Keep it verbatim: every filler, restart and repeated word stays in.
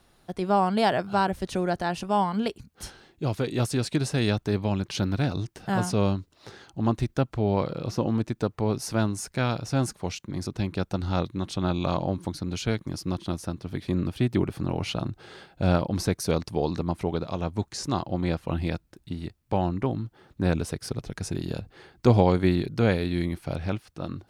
att det är vanligare. Varför tror du att det är så vanligt? Ja, för alltså, jag skulle säga att det är vanligt generellt. Ja. Alltså, om man tittar på, alltså, om vi tittar på svenska, svensk forskning, så tänker jag att den här nationella omfångsundersökningen som Nationellt centrum för kvinnofrid gjorde för några år sedan eh, om sexuellt våld, där man frågade alla vuxna om erfarenhet i barndom när det gäller sexuella trakasserier. Då, har vi, då är ju ungefär hälften